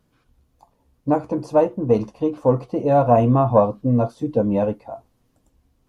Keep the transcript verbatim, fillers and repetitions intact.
Nach dem Zweiten Weltkrieg folgte er Reimar Horten nach Südamerika.